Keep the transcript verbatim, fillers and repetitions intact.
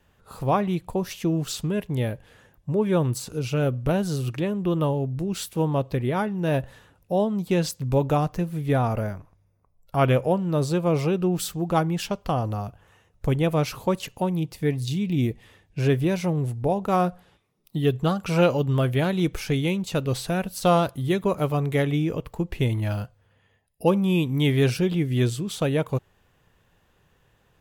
Chwali Kościół w Smyrnie, mówiąc, że bez względu na ubóstwo materialne on jest bogaty w wiarę. Ale on nazywa Żydów sługami szatana, ponieważ choć oni twierdzili, że wierzą w Boga, jednakże odmawiali przyjęcia do serca Jego Ewangelii odkupienia. Oni nie wierzyli w Jezusa jako